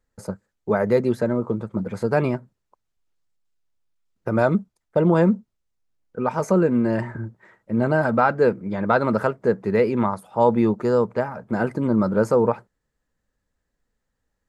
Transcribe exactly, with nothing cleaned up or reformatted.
واعدادي وثانوي كنت في مدرسة تانية. تمام. فالمهم اللي حصل ان ان انا بعد يعني بعد ما دخلت ابتدائي مع صحابي وكده وبتاع، اتنقلت من المدرسة ورحت